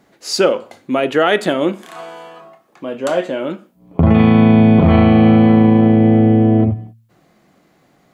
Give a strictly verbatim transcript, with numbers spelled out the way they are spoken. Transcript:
So my dry tone, my dry tone